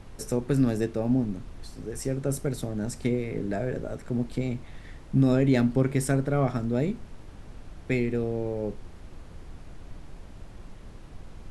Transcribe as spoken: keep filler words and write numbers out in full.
Esto pues no es de todo mundo, esto es de ciertas personas que la verdad como que no deberían por qué estar trabajando ahí, pero